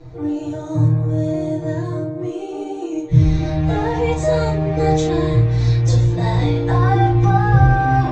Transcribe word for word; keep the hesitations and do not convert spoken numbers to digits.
Carry on without me. Every time I try to fly, I